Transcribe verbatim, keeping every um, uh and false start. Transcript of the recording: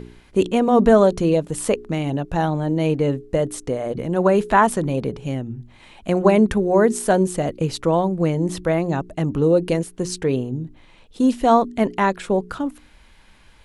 The immobility of the sick man upon the native bedstead in a way fascinated him, and when towards sunset a strong wind sprang up and blew against the stream, he felt an actual comfort.